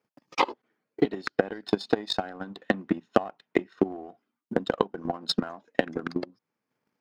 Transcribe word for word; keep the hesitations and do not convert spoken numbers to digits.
It is better to stay silent and be thought a fool than to open one's mouth and remove